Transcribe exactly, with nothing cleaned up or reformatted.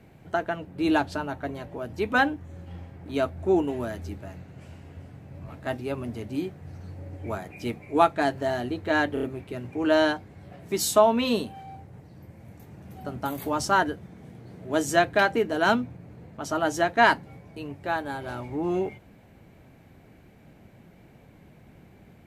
akan dilaksanakannya kewajiban, yakunu wajiban, maka dia menjadi wajib. Wa kadzalika, demikian pula fis shaumi, tentang puasa, wa zakati, dalam masalah zakat, in kana lahu